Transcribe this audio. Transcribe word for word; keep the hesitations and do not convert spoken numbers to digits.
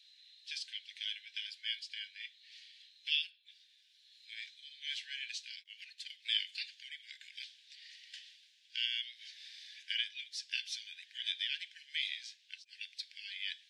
just complicated with those men, Stanley. But we're almost ready to start. I want to talk now. I've done the bodywork on it. Um, and it looks absolutely brilliant. The only problem is, it's not up to par yet.